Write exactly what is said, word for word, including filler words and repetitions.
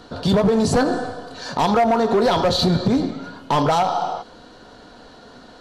কিভাবে নিছেন? আমরা মনে করি আমরা শিল্পী, আমরা